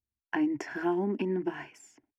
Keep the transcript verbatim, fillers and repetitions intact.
Ein Traum in Weiß.